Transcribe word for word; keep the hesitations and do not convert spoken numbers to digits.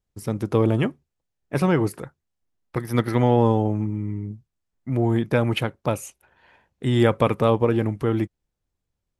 Bastante todo el año. Eso me gusta, porque siento que es como mm, muy, te da mucha paz. Y apartado por allá en un pueblito.